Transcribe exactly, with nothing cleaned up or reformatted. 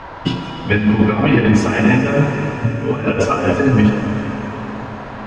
Wenn Programme ihr Design ändern, nur eine Zahl für mich.